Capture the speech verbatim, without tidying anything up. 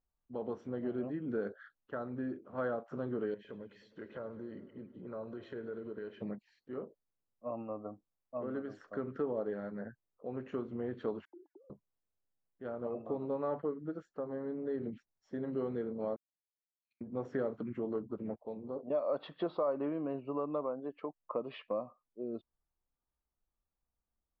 Babasına Hı göre hı. değil de kendi hayatına göre yaşamak istiyor. Kendi in- inandığı şeylere göre yaşamak istiyor. Anladım. Böyle bir Anladım kanka. sıkıntı var yani. Onu çözmeye çalış. Yani o Anladım. konuda ne yapabiliriz tam emin değilim. Senin bir önerin var. Nasıl yardımcı olabilirim o konuda? Ya açıkçası ailevi mevzularına bence çok karışma. Ee,